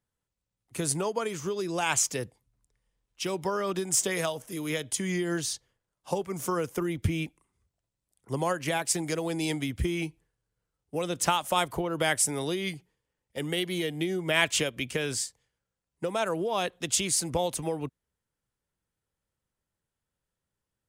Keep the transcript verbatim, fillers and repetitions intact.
because nobody's really lasted. Joe Burrow didn't stay healthy. We had two years hoping for a three-peat. Lamar Jackson going to win the M V P. One of the top five quarterbacks in the league. And maybe a new matchup because no matter what, the Chiefs in Baltimore would